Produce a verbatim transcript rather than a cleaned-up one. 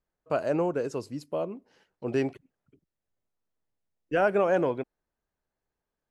bei Enno, der ist aus Wiesbaden und den, ja, genau, Enno, genau.